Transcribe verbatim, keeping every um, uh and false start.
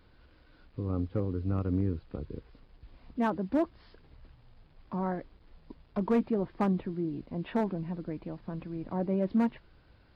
who I'm told is not amused by this. Now, the books are a great deal of fun to read, and children have a great deal of fun to read. Are they as much